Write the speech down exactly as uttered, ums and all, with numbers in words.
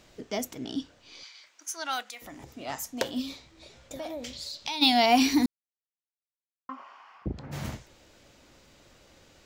with Destiny. Looks a little different if you ask me. It does. Anyway.